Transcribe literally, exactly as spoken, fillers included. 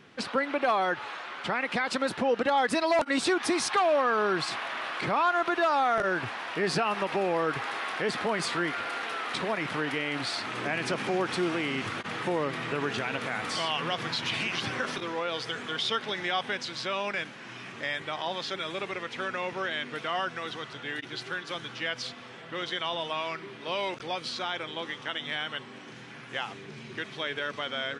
Spring Bedard trying to catch him as Poole. Bedard's in alone. He shoots. He scores. Connor Bedard is on the board. His point streak, twenty-three games, and it's a four two lead for the Regina Pats. Oh, rough exchange there for the Royals. They're, they're circling the offensive zone, and and uh, all of a sudden a little bit of a turnover, and Bedard knows what to do. He just turns on the Jets, goes in all alone. Low glove side on Logan Cunningham, and yeah, good play there by the